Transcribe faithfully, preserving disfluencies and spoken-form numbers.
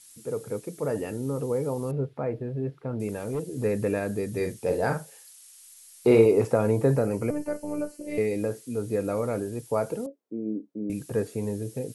pero creo que por allá en Noruega, uno de esos países escandinavios, de, de, la, de, de, de allá, eh, estaban intentando implementar como las, eh, las- los días laborales de cuatro y, y tres fines de, se-